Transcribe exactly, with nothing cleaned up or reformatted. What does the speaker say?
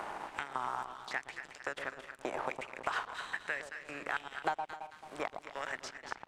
啊，想听的歌全部也会听到。对，嗯啊，那也我很期待。